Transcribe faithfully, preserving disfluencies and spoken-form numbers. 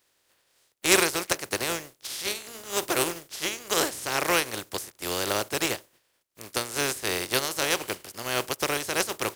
Y resulta que tenía un chingo, pero un chingo de sarro en el positivo de la batería. Entonces eh, yo no sabía porque pues no me había puesto a revisar eso, pero